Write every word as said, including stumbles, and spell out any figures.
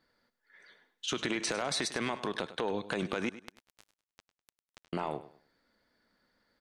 S'utilitzarà sistema protector que impedirà la nau.